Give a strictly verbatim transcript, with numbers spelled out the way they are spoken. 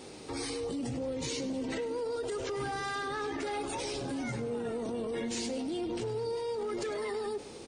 И больше не буду плакать, и больше не буду.